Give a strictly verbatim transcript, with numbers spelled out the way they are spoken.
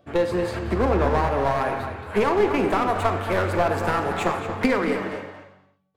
business. He ruined a lot of lives. The only thing Donald Trump cares about is Donald Trump, period.